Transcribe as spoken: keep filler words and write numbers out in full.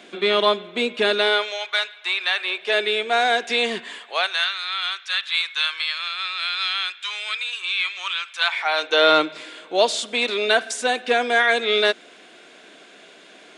بربك لا مبدل لكلماته ولن تجد من دونه ملتحدا واصبر نفسك مع الذين